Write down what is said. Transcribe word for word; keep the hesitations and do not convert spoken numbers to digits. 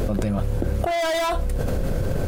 本当今これやるよ。